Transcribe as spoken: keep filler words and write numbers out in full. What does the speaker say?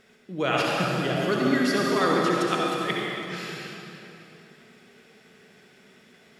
Well, yeah, for the year so far, what's your top three?